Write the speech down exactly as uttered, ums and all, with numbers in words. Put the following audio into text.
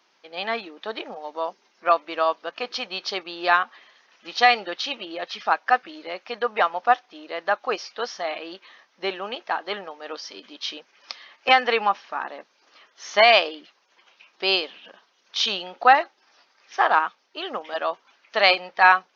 Viene in aiuto di nuovo Robby Rob, che ci dice via. Dicendoci via ci fa capire che dobbiamo partire da questo sei dell'unità del numero sedici e andremo a fare sei per cinque sarà il numero trenta.